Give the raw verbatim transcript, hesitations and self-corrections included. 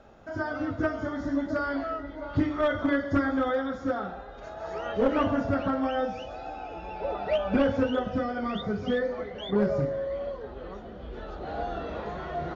Give thanks every single time. King Earthquake time now, you understand? One more respect and manners. Blessed love to all the masters. Say, blessed.